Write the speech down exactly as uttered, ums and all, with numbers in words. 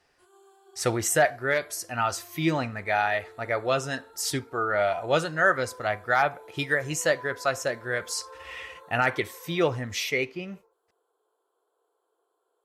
So we set grips, and I was feeling the guy. Like I wasn't super, uh, I wasn't nervous, but I grabbed, he, he set grips, I set grips, and I could feel him shaking.